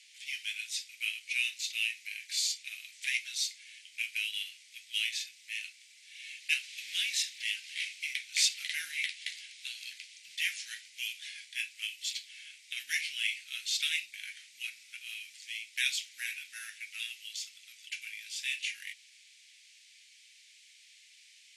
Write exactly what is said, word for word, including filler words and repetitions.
a few minutes about John Steinbeck's uh, famous novella of Mice and Men. Now, Mice and Men is a very uh, different book than most. Originally, uh, Steinbeck, one of the best-read American novelists of, of the twentieth century,